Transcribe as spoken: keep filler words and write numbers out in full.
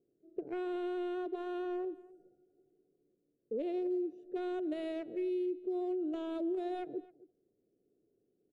trabas. Euskal Herriko lauer